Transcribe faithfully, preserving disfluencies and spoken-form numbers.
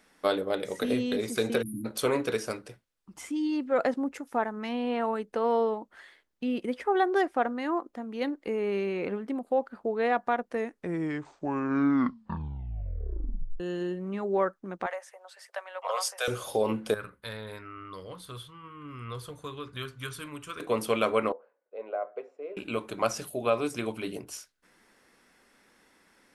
Vale, vale, ok, ok, Sí, sí, está sí. interesante, suena interesante. Sí, pero es mucho farmeo y todo. Y de hecho, hablando de farmeo, también eh, el último juego que jugué aparte eh, fue el New World, me parece. No sé si también lo Monster conoces. Hunter, eh, no, esos son- no son juegos, yo, yo soy mucho de consola, bueno, en la P C lo que más he jugado es League of Legends.